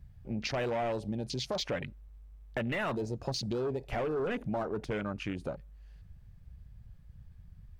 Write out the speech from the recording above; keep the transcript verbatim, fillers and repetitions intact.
and Trey Lyles minutes is frustrating. And now there's a possibility that Kelly Olynyk might return on Tuesday.